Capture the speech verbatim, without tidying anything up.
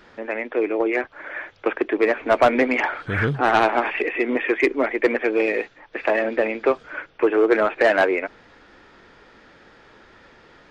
y luego ya pues que tuvieras una pandemia uh-huh. a seis meses, siete, bueno, siete meses de, de estar en el ayuntamiento, pues yo creo que no espera a nadie, ¿no?